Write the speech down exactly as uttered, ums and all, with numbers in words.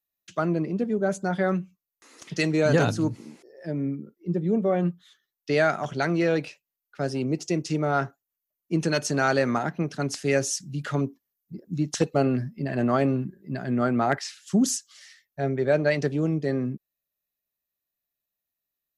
spannenden Interviewgast nachher, den wir ja. dazu ähm, interviewen wollen, der auch langjährig quasi mit dem Thema internationale Markentransfers, wie kommt, wie tritt man in einer neuen, in einem neuen Markt Fuß? Ähm, wir werden da interviewen den